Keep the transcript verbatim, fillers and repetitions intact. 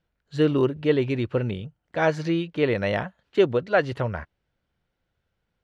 जोलुर गेलेगिरिफोरनि गाज्रि गेलेनाया जोबोद लाजिथावना!